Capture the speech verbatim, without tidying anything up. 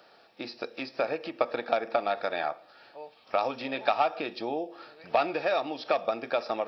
इस इस तरह की पत्रकारिता ना करें आप। राहुल जी ने कहा कि जो बंद है हम उसका बंद का समर्थन